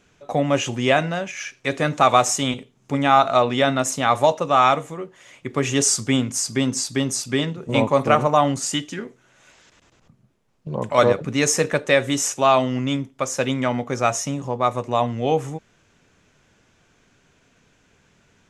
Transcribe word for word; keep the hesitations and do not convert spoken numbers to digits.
com umas lianas. Eu tentava assim, punha a liana assim à volta da árvore e depois ia subindo, subindo, subindo, subindo e Ok, encontrava lá um sítio. Olha, ok. podia ser que até visse lá um ninho de passarinho ou uma coisa assim, roubava de lá um ovo.